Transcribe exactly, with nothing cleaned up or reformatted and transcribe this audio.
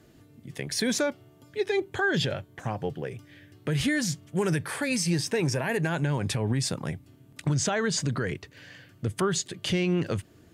You think Susa? You think Persia, probably. But here's one of the craziest things that I did not know until recently. When Cyrus the Great, the first king of